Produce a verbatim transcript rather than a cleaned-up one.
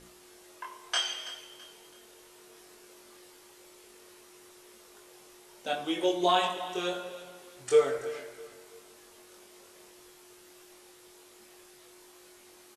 Then we will line the burner.